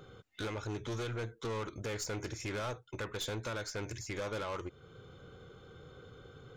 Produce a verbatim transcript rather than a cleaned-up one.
La magnitud del vector de excentricidad representa la excentricidad de la órbita.